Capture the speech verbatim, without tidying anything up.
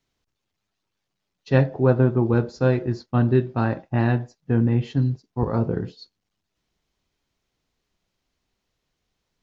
Check whether the website is funded by ads, donations, or others.